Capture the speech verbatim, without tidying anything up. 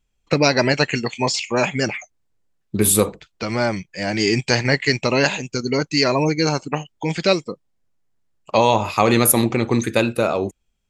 تبع جامعتك اللي في مصر رايح منحة. بالظبط. تمام، يعني انت هناك انت رايح، انت دلوقتي على ما كده هتروح تكون في تالتة. اه، حوالي مثلا ممكن اكون في تالتة او